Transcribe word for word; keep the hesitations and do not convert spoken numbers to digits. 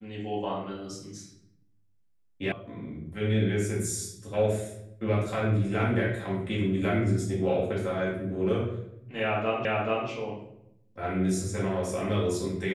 Niveau waren mindestens. Ja, wenn wir das jetzt drauf übertragen, wie lang der Kampf geht und wie lange dieses Niveau aufrechterhalten wurde, Ja, dann, ja, dann schon. dann ist es ja noch was anderes. Und